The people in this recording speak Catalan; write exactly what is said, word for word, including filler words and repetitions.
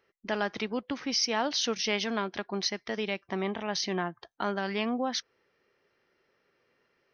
De l'atribut oficial sorgeix un altre concepte directament relacionat, el de llengua escolar.